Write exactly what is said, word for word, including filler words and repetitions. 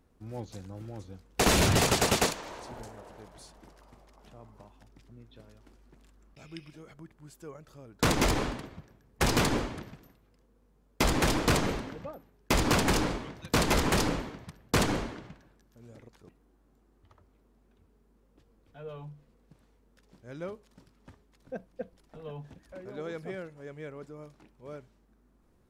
موزه نو موزه سيدنا لابس شاباحة منين جاية؟ حبيبي حبيبي مستوى عند خالد الباب انا عرضت Hello. Hello. Hello. Hello. I am here. I am here. What do I? What?